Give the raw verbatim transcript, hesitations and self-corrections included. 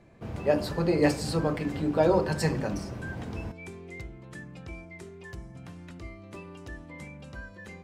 いや、そこで安相場研究会を立ち上げたんです。